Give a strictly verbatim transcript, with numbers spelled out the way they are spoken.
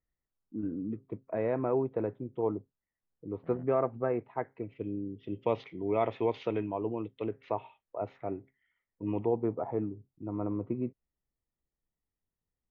اللي بتبقى ياما أوي تلاتين طالب. الأستاذ مم. بيعرف بقى يتحكم في ال- في الفصل، ويعرف يوصل المعلومة للطالب صح وأسهل. الموضوع بيبقى حلو. إنما لما تيجي